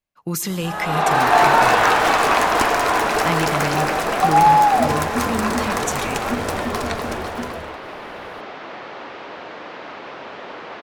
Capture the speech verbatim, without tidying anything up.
오슬레이크에 들어갔다. 알리바는 노랗고 흐린 팔자를